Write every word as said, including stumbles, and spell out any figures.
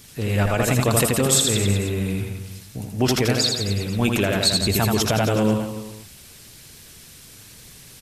eh, aparecen conceptos, eh, búsquedas eh, muy claras. Empiezan buscando